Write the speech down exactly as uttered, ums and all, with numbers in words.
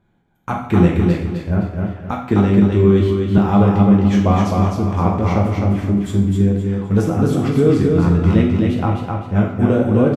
abgelenkt, ja? abgelenkt durch eine Arbeit, die mir nicht Spaß macht, so Partnerschaft nicht funktioniert. Und das sind alles so Störsignale, die lenken dich ab. Ja? Oder Leute,